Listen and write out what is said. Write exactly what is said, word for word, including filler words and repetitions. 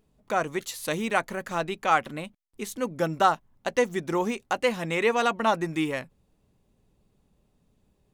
ਘਰ ਵਿੱਚ ਸਹੀ ਰੱਖ ਰਖਾਅ ਦੀ ਘਾਟ ਨੇ ਇਸ ਨੂੰ ਗੰਦਾ ਅਤੇ ਵਿਦਰੋਹੀ ਅਤੇ ਹਨੇਰੇ ਵਾਲਾ ਬਣਾ ਦਿੰਦੀ ਹੈ